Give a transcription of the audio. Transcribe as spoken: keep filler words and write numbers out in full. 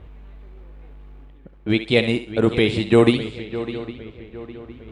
विकी आणि रुपेश जोडी